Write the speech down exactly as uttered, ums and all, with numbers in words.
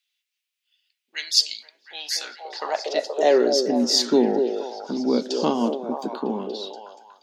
Rimsky also corrected errors in the score and worked hard with the chorus.